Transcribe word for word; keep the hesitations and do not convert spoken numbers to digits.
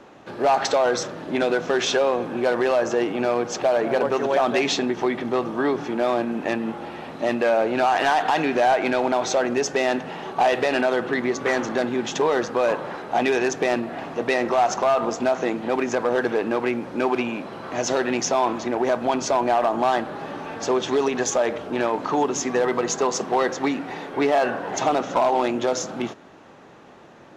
rock stars, you know, their first show, you got to realize that, you know, it's got to, you got to build the foundation before you can build the roof, you know, and, and, and uh, you know, and I, I knew that, you know, when I was starting this band. I had been in other previous bands and done huge tours, but I knew that this band, the band Glass Cloud, was nothing. Nobody's ever heard of it. Nobody, nobody has heard any songs. You know, we have one song out online. So it's really just like, you know, cool to see that everybody still supports. We, we had a ton of following just before.